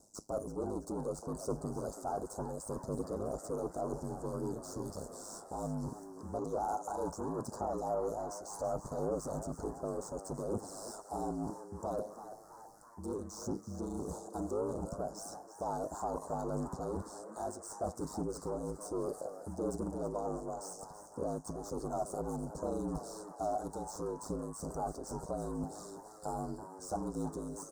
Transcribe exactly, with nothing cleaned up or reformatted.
But when they do those groups of maybe like five to ten minutes they play together, I feel like that would be very intriguing. Um, but yeah, I, I agree with Kyle Lowry as a star player, as M V P player for today. Um, but the, the, I'm very impressed by how Kawhi Leonard played. As expected, he was going to, there was going to be a lot of rust uh, to be shaken off. I mean, playing uh, against your teammates in practice and playing um, summer league games